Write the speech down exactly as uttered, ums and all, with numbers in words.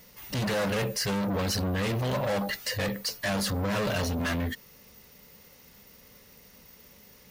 The director was a naval architect as well as a manager.